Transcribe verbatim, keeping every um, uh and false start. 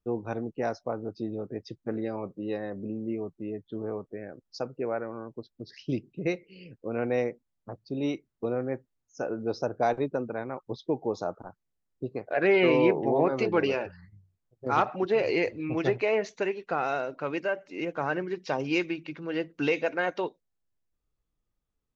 जो घर में के आसपास जो चीजें होती है, छिपकलियां होती है, बिल्ली होती है, चूहे होते हैं, सबके बारे में उन्होंने कुछ कुछ लिख के उन्होंने एक्चुअली उन्होंने सर, जो सरकारी तंत्र है ना उसको कोसा था। ठीक है। अरे तो ये वो मैं बहुत ही बढ़िया भेजूंगा है। आप मुझे ये, मुझे तुम्हें। क्या है, इस तरह की कहा- कविता, ये कहानी मुझे चाहिए भी, क्योंकि मुझे प्ले करना है तो